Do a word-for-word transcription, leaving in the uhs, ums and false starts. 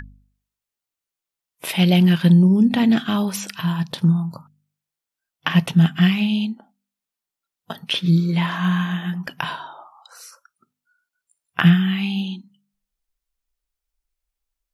Verlängere nun deine Ausatmung. Atme ein und lang aus. Ein